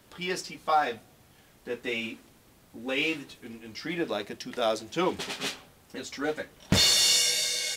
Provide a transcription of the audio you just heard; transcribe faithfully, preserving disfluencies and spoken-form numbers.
P S T five that they lathed and, and treated like a two thousand two. It's terrific.